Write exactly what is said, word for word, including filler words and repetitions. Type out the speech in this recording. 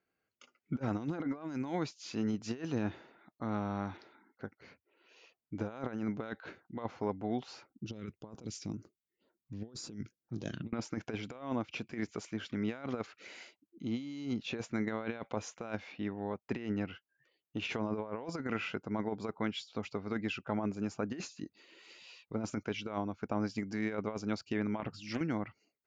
Да, ну, наверно, главная новость недели, а, как, да, раннинг-бэк Buffalo Bulls Джаред Паттерсон. восемь Да. выносных тачдаунов, четыреста с лишним ярдов. И, честно говоря, поставь его тренер еще на два розыгрыша, это могло бы закончиться, потому что в итоге же команда занесла десять выносных тачдаунов, и там из них две, два занес Кевин Маркс Джуниор.